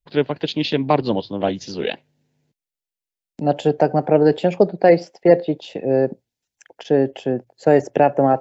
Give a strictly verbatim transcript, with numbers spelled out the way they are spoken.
który faktycznie się bardzo mocno realizuje. Znaczy tak naprawdę ciężko tutaj stwierdzić, czy, czy co jest prawdą, a